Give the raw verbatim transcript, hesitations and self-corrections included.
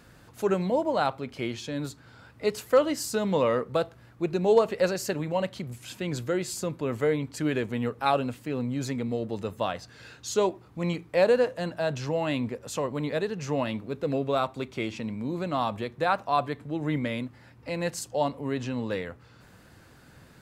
For the mobile applications, it's fairly similar, but with the mobile, as I said, we want to keep things very simple, very intuitive when you're out in the field and using a mobile device. So when you edit a, a drawing, sorry, when you edit a drawing with the mobile application, you move an object, that object will remain in its own original layer.